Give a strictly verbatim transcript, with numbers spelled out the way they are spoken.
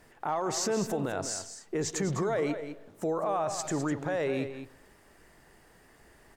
Our sinfulness is too great for us to repay